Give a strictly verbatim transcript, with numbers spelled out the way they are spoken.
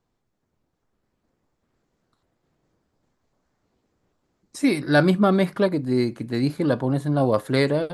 Sí, la misma mezcla que te, que te dije la pones en la waflera